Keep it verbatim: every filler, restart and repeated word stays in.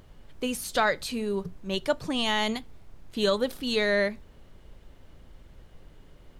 they start to make a plan, feel the fear,